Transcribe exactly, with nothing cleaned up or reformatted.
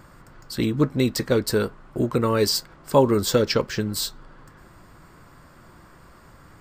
So you would need to go to Organize, Folder and Search Options,